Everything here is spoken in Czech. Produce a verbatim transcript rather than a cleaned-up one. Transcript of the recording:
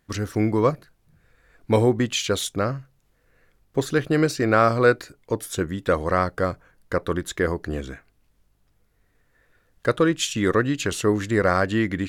dobře fungovat? Mohou být šťastná? Poslechněme si náhled otce Víta Horáka, katolického kněze. Katoličtí rodiče jsou vždy rádi, když